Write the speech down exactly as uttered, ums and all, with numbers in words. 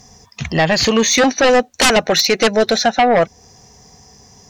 La resolución fue adoptada por siete votos a favor.